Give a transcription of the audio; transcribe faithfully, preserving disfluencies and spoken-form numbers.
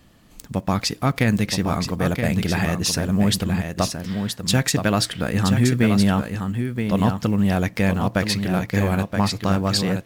vapaaksi agentiksi, vai onko vielä penkillä heitissä, en muista, mutta Jaxi pelasi kyllä ihan hyvin, ja ton ottelun jälkeen Apexi kyllä kehui hänet maasta taivaasiin, että